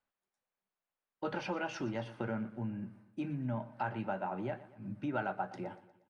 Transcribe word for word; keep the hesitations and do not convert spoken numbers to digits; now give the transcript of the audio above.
Otras obras suyas fueron un "Himno a Rivadavia", "Viva la Patria!